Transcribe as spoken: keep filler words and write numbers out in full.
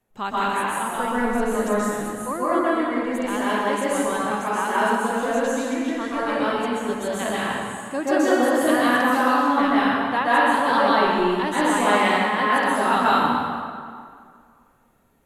Podcasts offer endorsements or other reviews as this one across thousands of shows featuring target audience lips and ads. Go to lips and ads dot com now. That's L I V S Y N ads dot com.